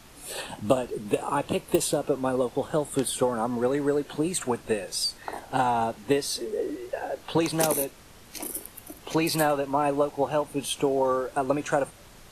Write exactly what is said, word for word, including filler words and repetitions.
But th- I picked this up at my local health food store, and I'm really, really pleased with this. Uh, this, uh, please know that, please know that my local health food store. Uh, let me try to